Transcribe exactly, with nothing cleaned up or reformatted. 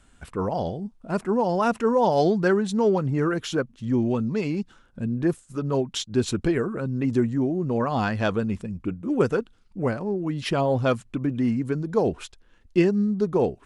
After all, after all, after all, there is no one here except you and me, and if the notes disappear, and neither you nor I have anything to do with it, well, we shall have to believe in the ghost. In the ghost.